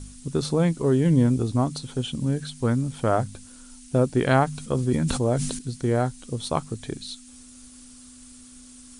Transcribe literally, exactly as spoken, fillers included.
But this link or union does not sufficiently explain the fact that the act of the intellect is the act of Socrates.